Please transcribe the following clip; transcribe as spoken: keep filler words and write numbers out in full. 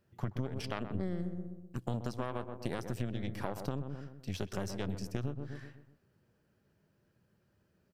Kultur entstanden. Mhm. Und das war aber die erste Firma, die wir gekauft haben, die seit dreißig Jahren existiert hat.